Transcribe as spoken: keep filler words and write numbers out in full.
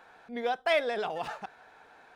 เนื้อเต้นเลยเหรอวะ